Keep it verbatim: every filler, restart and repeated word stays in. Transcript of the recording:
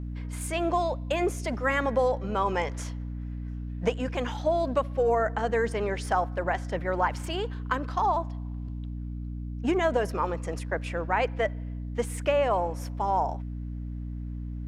single Instagrammable moment that you can hold before others and yourself the rest of your life. See, I'm called. You know those moments in Scripture, right? That the scales fall.